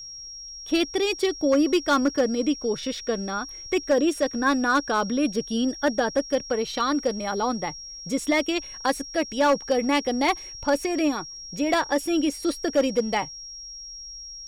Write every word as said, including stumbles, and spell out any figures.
खेतरें च कोई बी कम्म करने दी कोशश करना ते करी सकना नाकाबले जकीन हद्दा तक्कर परेशान करने आह्‌ला होंदा ऐ जिसलै के अस घटिया उपकरणै कन्नै फसे दे आं जेह्ड़ा असें गी सुस्त करी दिंदा ऐ।